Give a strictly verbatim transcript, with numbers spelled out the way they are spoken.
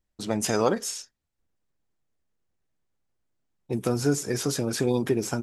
los vencedores. Entonces, eso se me hace bien interesante.